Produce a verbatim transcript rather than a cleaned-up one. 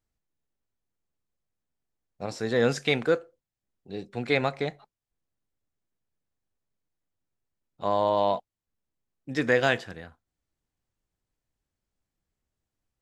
알았어. 이제 연습 게임 끝. 이제 본 게임 할게. 어, 이제 내가 할 차례야.